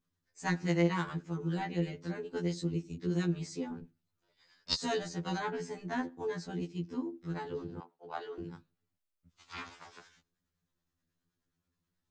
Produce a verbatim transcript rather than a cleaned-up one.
se accederá al formulario electrónico de solicitud de admisión. Solo se podrá presentar una solicitud por alumno o alumna.